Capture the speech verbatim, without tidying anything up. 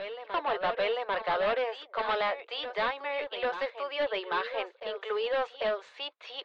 como el papel de marcadores, como la D-Dimer y los estudios de imagen, incluidos el C T